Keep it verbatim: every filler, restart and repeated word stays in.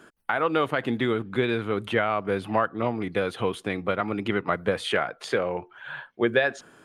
I don't know if I can do as good of a job as Mark normally does hosting, but I'm going to give it my best shot. So with that